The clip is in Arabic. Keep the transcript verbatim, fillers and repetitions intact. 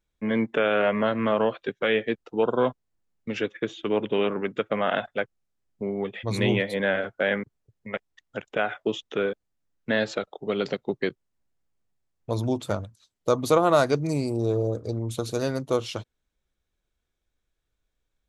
إن أنت مهما روحت في أي حتة بره مش هتحس برضه غير بالدفى مع أهلك، والحنية مظبوط. هنا، فاهم؟ إنك مرتاح وسط ناسك وبلدك وكده. مظبوط فعلا. طب بصراحة أنا عجبني آه، المسلسلين اللي أنت رشحتهم.